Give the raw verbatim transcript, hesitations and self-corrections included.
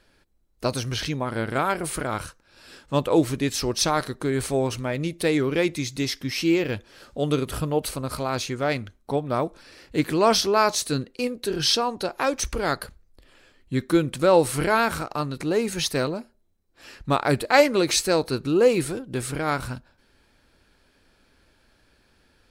Dat is misschien maar een rare vraag, want over dit soort zaken kun je volgens mij niet theoretisch discussiëren onder het genot van een glaasje wijn. Kom nou, ik las laatst een interessante uitspraak. Je kunt wel vragen aan het leven stellen, maar uiteindelijk stelt het leven de vragen